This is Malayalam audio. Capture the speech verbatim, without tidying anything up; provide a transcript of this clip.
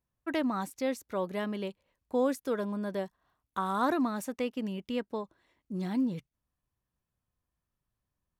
യുടെ മാസ്റ്റേഴ്സ് പ്രോഗ്രാമിലെ കോഴ്സ് തുടങ്ങുന്നത് ആറ് മാസത്തേക്ക് നീട്ടിയപ്പോ ഞാൻ ഞെട്ടി.